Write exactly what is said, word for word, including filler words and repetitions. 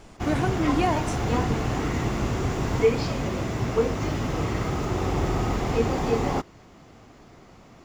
We're hungry yet. 네 시는 왼쪽입니다.